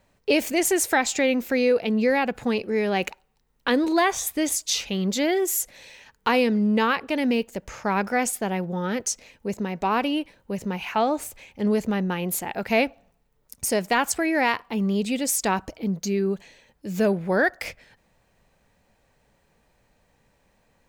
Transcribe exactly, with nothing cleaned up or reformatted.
If this is frustrating for you and you're at a point where you're like, unless this changes, I am not going to make the progress that I want with my body, with my health, and with my mindset, okay? So if that's where you're at, I need you to stop and do the work.